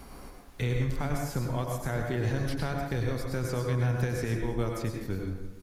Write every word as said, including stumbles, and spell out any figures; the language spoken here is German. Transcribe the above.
Ebenfalls zum Ortsteil Wilhelmstadt gehört der sogenannte Seeburger Zipfel.